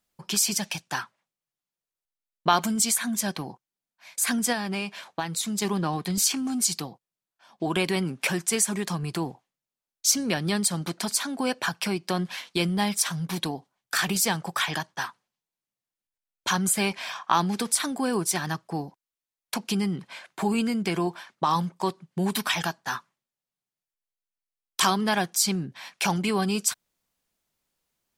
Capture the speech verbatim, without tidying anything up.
먹기 시작했다. 마분지 상자도, 상자 안에 완충제로 넣어둔 신문지도, 오래된 결제 서류 더미도, 십몇 년 전부터 창고에 박혀있던 옛날 장부도 가리지 않고 갉았다. 밤새 아무도 창고에 오지 않았고 토끼는 보이는 대로 마음껏 모두 갉았다. 다음 날 아침 경비원이